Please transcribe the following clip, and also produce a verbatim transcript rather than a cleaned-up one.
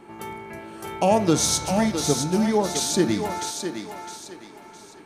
On the streets of New York City,